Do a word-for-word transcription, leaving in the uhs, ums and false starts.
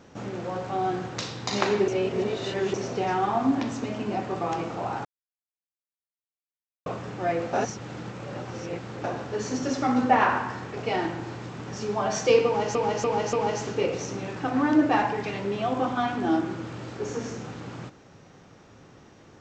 We work on maybe the baby shoulders down, and it's making the upper body collapse. Right. This is just from the back again, because you want to stabilize, stabilize, stabilize the base. So you're going to come around the back. You're going to kneel behind them. This is